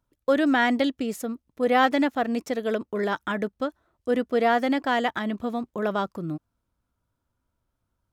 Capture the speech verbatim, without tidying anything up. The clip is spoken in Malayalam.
ഒരു മാന്റൽപീസും പുരാതന ഫർണിച്ചറുകളും ഉള്ള അടുപ്പ് ഒരു പുരാതന കാല അനുഭവം ഉളവാക്കുന്നു.